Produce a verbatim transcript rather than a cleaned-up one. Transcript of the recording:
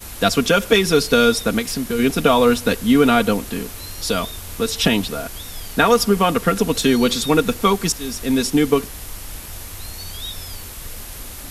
That's what Jeff Bezos does. That makes him billions of dollars that you and I don't do. So let's change that. Now let's move on to principle two, which is one of the focuses in this new book.